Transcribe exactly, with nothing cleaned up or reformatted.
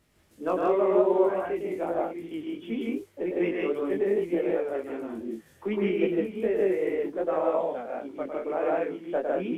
Il nostro lavoro è che i dati fisici, ripeto, di avere. Quindi esiste sulla bassa, in particolare vista D,